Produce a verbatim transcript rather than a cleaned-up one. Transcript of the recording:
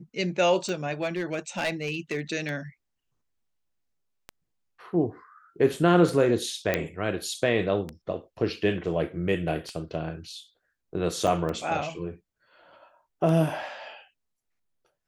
in Belgium. I wonder what time they eat their dinner. Whew. It's not as late as Spain, right? It's Spain. They'll they'll push dinner to like midnight sometimes in the summer, especially. Wow. Uh,